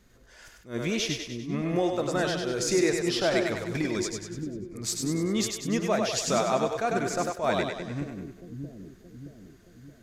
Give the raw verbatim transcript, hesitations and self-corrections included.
вещи, мол, там, знаешь, серия смешариков длилась не, не два часа, а вот кадры совпали.